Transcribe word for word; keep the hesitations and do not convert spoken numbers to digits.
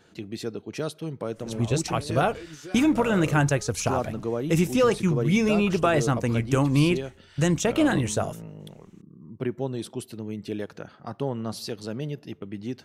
В этих беседах участвуем, поэтому we just talked about. Even put it in the context of shopping. If you feel like you really need to buy something you don't need, then check in on yourself. Препоны искусственного интеллекта, а то он нас всех заменит и победит